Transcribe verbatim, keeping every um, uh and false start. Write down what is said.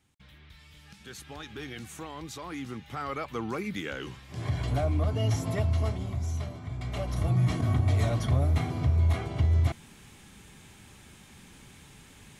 Despite being in France, I even powered up the radio. La modeste terre promise, quatre murs et un toit.